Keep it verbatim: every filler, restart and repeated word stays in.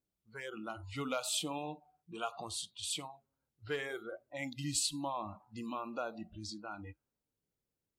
vers la violation de la Constitution, vers un glissement du mandat du président.